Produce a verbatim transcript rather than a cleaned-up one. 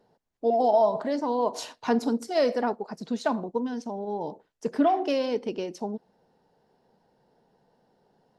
어어어. 그래서 반 전체 애들하고 같이 도시락 먹으면서 이제 그런 게 되게 정